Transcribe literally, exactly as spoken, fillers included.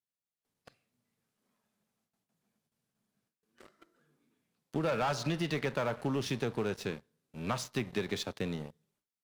পুরা রাজনীতিটাকে তারা কুলুষিত করেছে নাস্তিকদেরকে সাথে নিয়ে।